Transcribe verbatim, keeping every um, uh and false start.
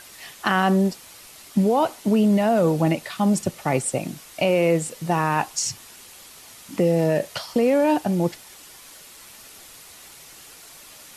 And what we know when it comes to pricing is that the clearer and more